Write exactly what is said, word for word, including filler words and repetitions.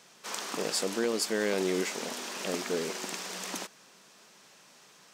Yeah, so Brielle is very unusual. I agree.